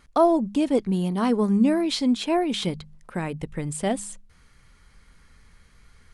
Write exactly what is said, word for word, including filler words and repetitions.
"Oh, give it me, and I will nourish and cherish it," cried the princess.